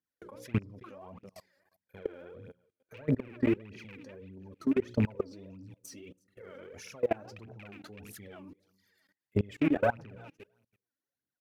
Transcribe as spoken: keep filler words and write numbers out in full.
a Facebookra, reggeli tévés interjú, turista magazin, cikk, saját dokumentumfilm, és mindjárt átjön